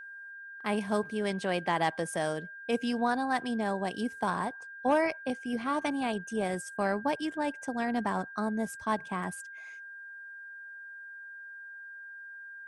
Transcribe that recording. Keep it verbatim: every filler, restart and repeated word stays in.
I hope you enjoyed that episode. If you want to let me know what you thought, or if you have any ideas for what you'd like to learn about on this podcast,